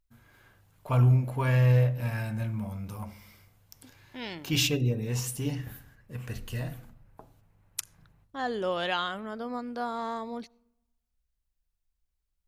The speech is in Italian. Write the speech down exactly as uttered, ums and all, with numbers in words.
qualunque eh, nel mondo, Mm. chi sceglieresti e perché? Allora, è una domanda molto